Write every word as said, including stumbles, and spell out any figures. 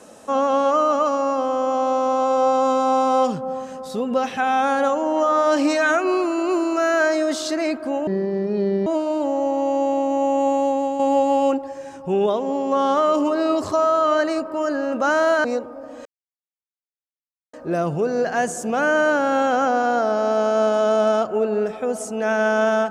Subhanallahi amma yushrikun. Huwallahul khaliqul bari' lahul asmaul husna.